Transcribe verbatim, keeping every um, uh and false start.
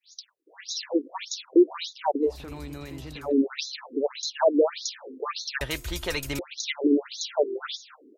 Selon une O N G de répliques avec des